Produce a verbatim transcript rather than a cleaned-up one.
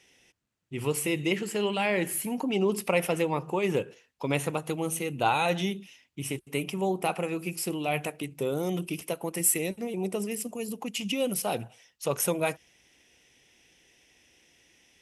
E você deixa o celular cinco minutos para ir fazer uma coisa, começa a bater uma ansiedade e você tem que voltar para ver o que que o celular tá pitando, o que que tá acontecendo, e muitas vezes são coisas do cotidiano, sabe? Só que são